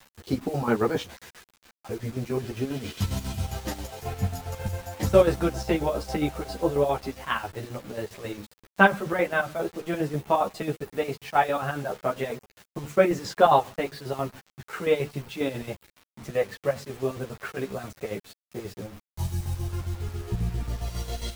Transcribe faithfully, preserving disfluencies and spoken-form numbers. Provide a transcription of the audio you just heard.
keep all my rubbish. Hope you've enjoyed the journey. It's always good to see what secrets other artists have hidden up their sleeves. Time for a break now, folks, but join us in part two for today's Try Your Hand Out project. From Fraser Scarf takes us on a creative journey into the expressive world of acrylic landscapes. See you soon.